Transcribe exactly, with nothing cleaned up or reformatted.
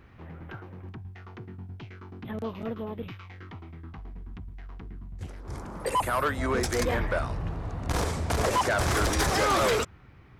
Hello, hör du aldrig? Counter U A V inbound. Capture the objective.